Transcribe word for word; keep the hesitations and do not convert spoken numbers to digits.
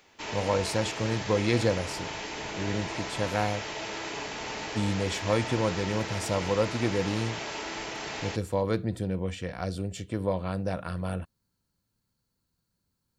مقایسهش کنید با یه جلسه، ببینید که چقدر بینش هایی که ما داریم و تصوراتی که داریم متفاوت میتونه باشه از اون چه که واقعا در عمل